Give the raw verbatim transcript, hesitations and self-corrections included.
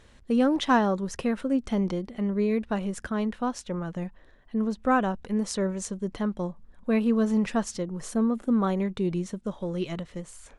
The young child was carefully tended and reared by his kind foster mother, and was brought up in the service of the temple, where he was entrusted with some of the minor duties of the holy edifice.